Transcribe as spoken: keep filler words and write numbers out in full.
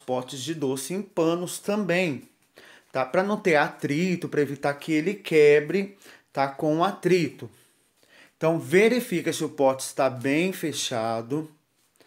potes de doce em panos também, tá? Para não ter atrito, para evitar que ele quebre, tá? Com atrito. Então, verifica se o pote está bem fechado,